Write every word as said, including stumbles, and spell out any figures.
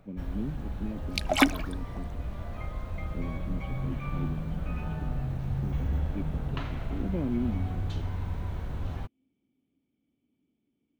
Valami